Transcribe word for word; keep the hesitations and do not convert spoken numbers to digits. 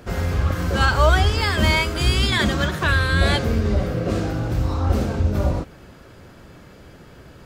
ก็โอ้ยอย่าแรงดิอย่าเดี๋ยวมันขาด